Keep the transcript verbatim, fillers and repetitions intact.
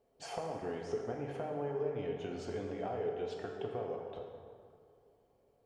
foundries that many family lineages in the Aya district developed.